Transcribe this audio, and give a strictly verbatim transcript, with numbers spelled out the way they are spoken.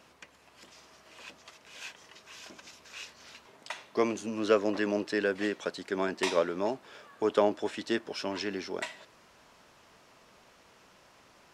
Comme nous avons démonté la baie pratiquement intégralement, autant en profiter pour changer les joints.